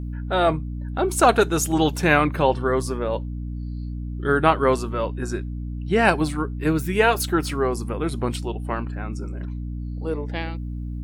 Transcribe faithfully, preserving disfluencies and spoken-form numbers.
Um, I'm stopped at this little town called Roosevelt. Or not Roosevelt, is it? Yeah, it was It was the outskirts of Roosevelt. There's a bunch of little farm towns in there. Little town?